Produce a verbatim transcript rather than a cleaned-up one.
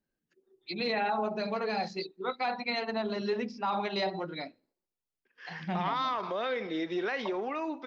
இல்லையா ஒருத்தங்க போட்டிருக்காங்க சிவகார்த்திகேயன் எழுதின லிரிக்ஸ் ஞாபகம் இல்லையான்னு போட்டிருக்காங்க. ஆமா இதெல்லாம் எவ்வளவு